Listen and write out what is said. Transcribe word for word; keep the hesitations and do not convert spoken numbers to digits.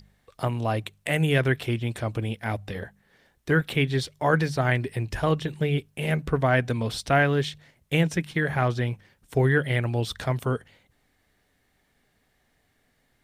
unlike any other caging company out there. Their cages are designed intelligently and provide the most stylish and secure housing for your animal's comfort